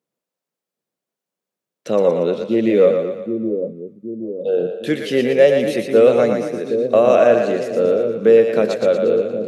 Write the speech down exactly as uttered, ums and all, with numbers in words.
Tamamdır. Geliyor. Eee, Türkiye'nin en yüksek dağı hangisidir? A. Erciyes Dağı B. Kaçkar Dağı